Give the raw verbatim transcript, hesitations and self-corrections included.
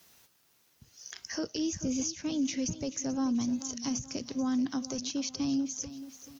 "Who is this stranger who speaks of omens?" asked one of the chieftains.